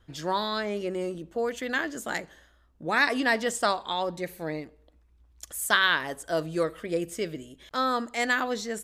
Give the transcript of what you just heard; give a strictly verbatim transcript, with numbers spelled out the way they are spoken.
drawing and then your poetry. And I was just like, wow, you know, I just saw all different sides of your creativity. Um, and I was just